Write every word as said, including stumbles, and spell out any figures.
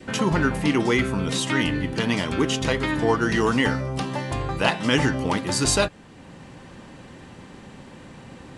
two hundred feet away from the stream, depending on which type of corridor you are near. That measured point is the set.